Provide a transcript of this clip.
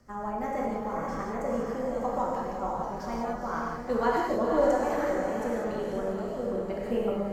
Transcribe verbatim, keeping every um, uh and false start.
เอาไว้น่าจะดีกว่านะคะน่าจะดีขึ้นแล้วก็ปลอดภัยต่อคนไข้มากกว่าหรือว่าถ้าเกิดว่าเราจะไม่หายจริงๆเรามีอีกตัวนึงก็คือเหมือนเป็นครีมบำรุง